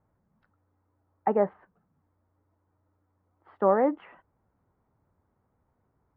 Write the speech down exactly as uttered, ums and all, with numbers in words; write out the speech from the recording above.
I guess, storage.